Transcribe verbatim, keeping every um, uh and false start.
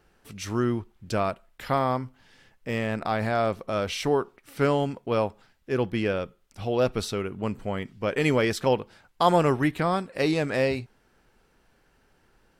drew dot com. And I have a short film. Well, it'll be a whole episode at one point. But anyway, it's called I'm on a Recon, A M A